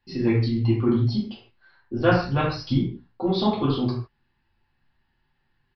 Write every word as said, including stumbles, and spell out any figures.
Ses activités politiques, Zaslavski concentre son